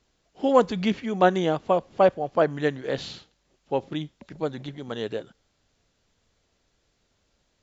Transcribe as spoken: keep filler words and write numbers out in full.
Who want to give you money ah five five point five million U S for free? People want to give you money like that